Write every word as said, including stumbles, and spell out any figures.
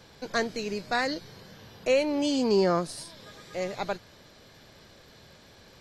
Antigripal en niños. Eh, a partir